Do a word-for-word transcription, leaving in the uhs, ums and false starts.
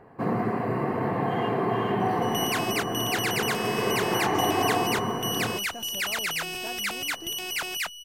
Está cerrado mentalmente